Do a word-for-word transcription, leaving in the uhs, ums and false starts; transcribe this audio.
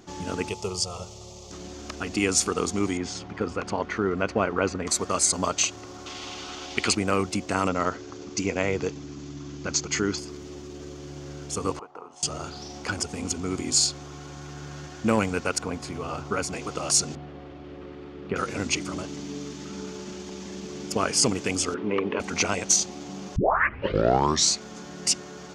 You know, they get those uh, ideas for those movies because that's all true, and that's why it resonates with us so much. Because we know deep down in our D N A that that's the truth. So they'll put those uh, kinds of things in movies, knowing that that's going to uh, resonate with us and get our energy from it. That's why so many things are named after giants. Horse.